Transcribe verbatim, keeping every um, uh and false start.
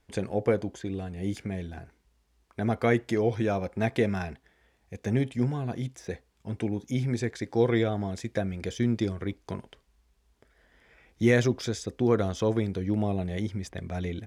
sen opetuksillaan ja ihmeillään. Nämä kaikki ohjaavat näkemään, että nyt Jumala itse on tullut ihmiseksi korjaamaan sitä, minkä synti on rikkonut. Jeesuksessa tuodaan sovinto Jumalan ja ihmisten välille.